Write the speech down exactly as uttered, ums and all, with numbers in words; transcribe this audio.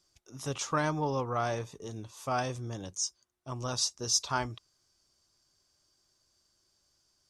The tram will arrive in five minutes, unless this time